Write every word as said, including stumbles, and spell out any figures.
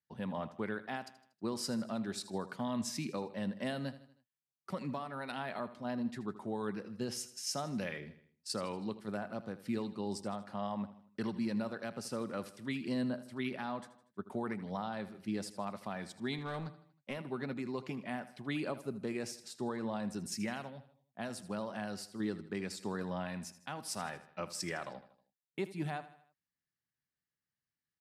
him on Twitter at Wilson underscore Conn, C O N N. Clinton Bonner and I are planning to record this Sunday, so look for that up at field goals dot com. It'll be another episode of Three In, Three Out, recording live via Spotify's Green Room, and we're going to be looking at three of the biggest storylines in Seattle, as well as three of the biggest storylines outside of Seattle. If you have